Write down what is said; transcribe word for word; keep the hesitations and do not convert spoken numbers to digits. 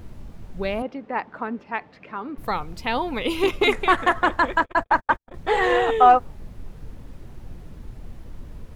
Where did that contact come from? Tell me. Oh,